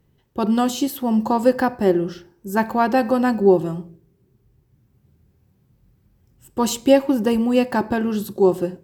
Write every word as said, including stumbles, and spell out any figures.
Podnosi słomkowy kapelusz, zakłada go na głowę. W pośpiechu zdejmuje kapelusz z głowy,